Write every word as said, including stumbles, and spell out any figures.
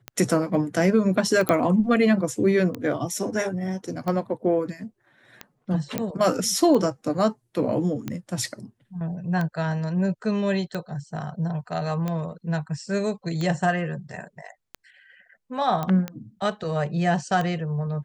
てたのがもうだいぶ昔だから、あんまりなんかそういうのでは、あ、そうだよねってなかなかこうね、なあ、んか、そう。まあ、そうだったなとは思うね、確かに。うん、なんかあの、ぬくもりとかさ、なんかがもう、なんかすごく癒されるんだよね。まあ、うん。あとは癒されるもの